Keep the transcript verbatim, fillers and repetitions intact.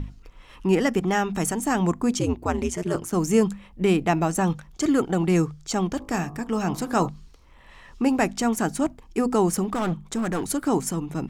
Nghĩa là Việt Nam phải sẵn sàng một quy trình quản lý chất lượng sầu riêng để đảm bảo rằng chất lượng đồng đều trong tất cả các lô hàng xuất khẩu. Minh bạch trong sản xuất, yêu cầu sống còn cho hoạt động xuất khẩu sản phẩm